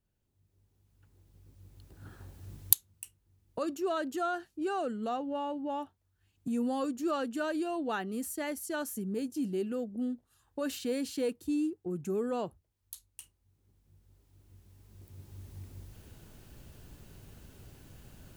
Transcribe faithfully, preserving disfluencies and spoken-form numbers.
Ojú-ọjọ́ yóò lọ́wọ́ọ́wọ́. Ìwọ̀n ojú-ọjọ́ yóò wà ní Sẹ́líọ́sì méjìlélógún. Ó ṣeé ṣe kí òjò rọ̀.